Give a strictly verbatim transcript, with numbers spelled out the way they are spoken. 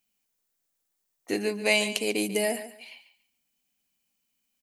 Tudo bem, querida?